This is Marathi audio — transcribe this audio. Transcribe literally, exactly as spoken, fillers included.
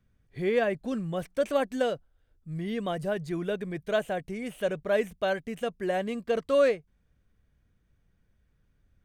हे ऐकून मस्तच वाटलं! मी माझ्या जिवलग मित्रासाठी सरप्राईज पार्टीचं प्लॅनिंग करतोय.